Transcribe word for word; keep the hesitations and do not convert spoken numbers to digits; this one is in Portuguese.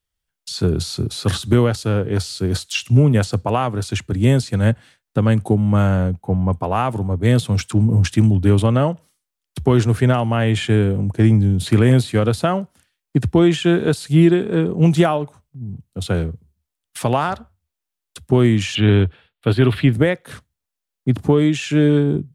se, se, se recebeu essa, esse, esse testemunho, essa palavra, essa experiência, né? Também como uma, como uma palavra, uma bênção, um estímulo, um estímulo de Deus ou não. Depois, no final, mais uh, um bocadinho de silêncio e oração. E depois, uh, a seguir, uh, um diálogo. Ou seja, falar, depois uh, fazer o feedback e depois uh,